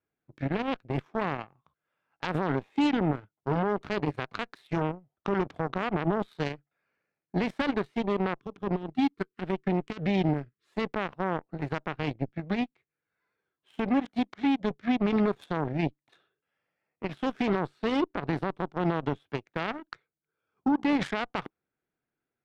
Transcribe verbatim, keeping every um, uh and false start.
populaire des foires. Avant le film, on montrait des attractions que le programme annonçait. Les salles de cinéma proprement dites, avec une cabine séparant les appareils du public, se multiplient depuis mille neuf cent huit. Elles sont financées par des entrepreneurs de spectacles ou déjà par